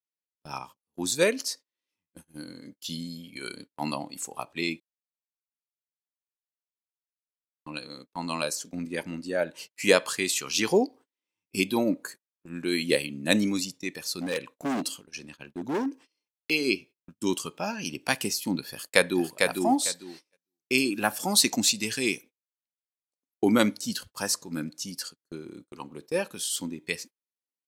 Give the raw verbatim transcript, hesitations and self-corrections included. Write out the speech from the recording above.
par Roosevelt, euh, qui, euh, pendant, il faut rappeler, pendant la Seconde Guerre mondiale, puis après sur Giraud, et donc le, il y a une animosité personnelle contre le général de Gaulle, et d'autre part, il n'est pas question de faire cadeau, faire cadeau, à la France, cadeau. Et la France est considérée au même titre, presque au même titre que, que l'Angleterre, que ce sont des,